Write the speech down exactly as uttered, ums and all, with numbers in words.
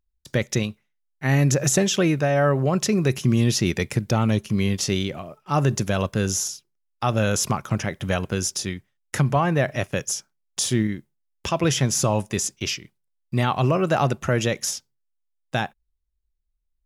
expecting. And essentially, they are wanting the community, the Cardano community, other developers, other smart contract developers to combine their efforts to publish and solve this issue. Now, a lot of the other projects that